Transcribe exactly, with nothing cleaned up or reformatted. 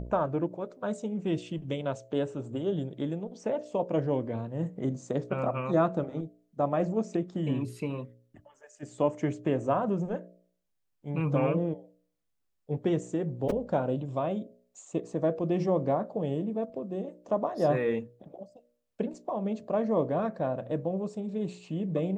Tá, Duro, quanto mais você investir bem nas peças dele, ele não serve só para jogar, né? Ele serve para Aham. trabalhar também. Ainda mais você que Sim, sim. usa esses softwares pesados, né? Uhum. Então, um P C bom, cara, ele vai. Você vai poder jogar com ele e vai poder trabalhar. Sei. É bom você- principalmente para jogar, cara, é bom você investir bem